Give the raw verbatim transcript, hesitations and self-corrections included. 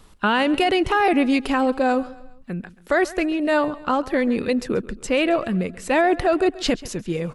I'm getting tired of you, Calico. And the first thing you know, I'll turn you into a potato and make Saratoga chips of you.